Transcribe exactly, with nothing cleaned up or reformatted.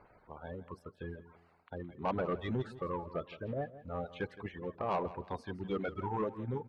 No hej, v podstate aj máme rodinu, s ktorou začneme na začiatku života, ale potom si budujeme druhú rodinu